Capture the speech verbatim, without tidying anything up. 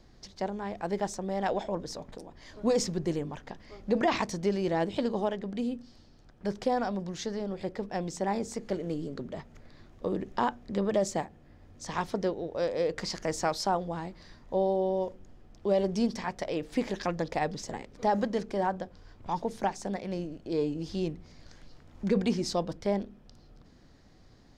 jarjaranayo adiga sameynaa wax walba soo koowa way isbedeleen marka gabdhaha xataa dil yiraahdo xilliga hore gabdhihii dadkeena ama bulshadeena waxay ka aaminsanaayeen si kale inay yihiin gabdhaha oo ah gabadhaas saxaafada ka shaqeysaa saan waay oo waalidiinta xataa ay fikir qaldan ka aaminsanaayeen taa bedelkeeda hadda waxaan ku faraxsanahay inay yihiin gabdhihii soo bateen